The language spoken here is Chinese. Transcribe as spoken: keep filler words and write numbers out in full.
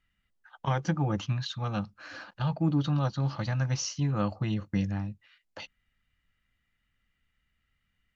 哦，这个我听说了。然后孤独终了之后，好像那个希尔会回来陪。